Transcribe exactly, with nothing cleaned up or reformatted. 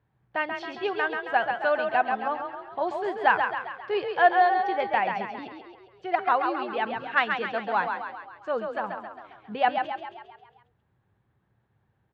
但市长人做理甲问讲，侯市长对恩恩这个代志，伊这个好友念害者都怪，做伊走念。